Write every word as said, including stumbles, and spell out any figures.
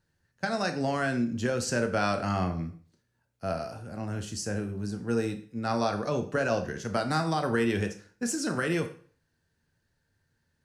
Kind of like Lauren Joe said about, um, uh, I don't know who she said, who was really not a lot of, oh, Brett Eldridge, about not a lot of radio hits. This isn't radio.